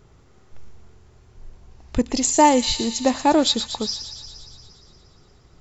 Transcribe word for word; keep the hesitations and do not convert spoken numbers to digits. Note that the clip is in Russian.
потрясающий у тебя хороший вкус